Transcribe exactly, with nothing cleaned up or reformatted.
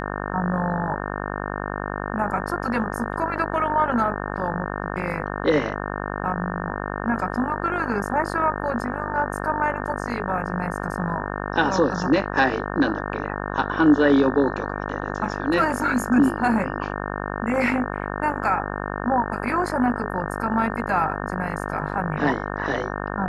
あの、なんかちょっとでも突っ込みどころもあるなと思ってて、ええ、あの、なんかトム・クルーズ、最初はこう自分が捕まえる立場じゃないですか、その、あ、トランプ犯。そうですね。はい。なんだっけ。は犯罪予防局みたいなやつであ、すよね。そうです、そうです、そうです。うん。はい。で、なんか、もう容赦なくこう捕まえてたじゃないですか、犯人はい、を。はい。は